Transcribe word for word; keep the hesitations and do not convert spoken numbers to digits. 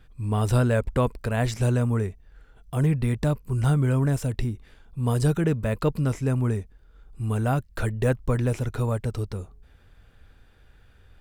माझा laptop crash झाल्यामुळे आणि डेटा पुन्हा मिळवण्यासाठी माझ्याकडे बॅकअप नसल्यामुळे मला खड्ड्यात पडल्यासारखं वाटत होतं.